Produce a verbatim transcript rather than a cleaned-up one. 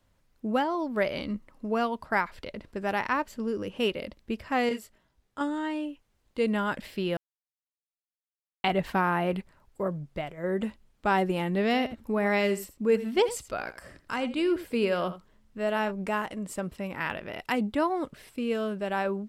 well written, well crafted, but that I absolutely hated because I did not feel edified or bettered by the end of it. Whereas with this book, I do feel that I've gotten something out of it. I don't feel that I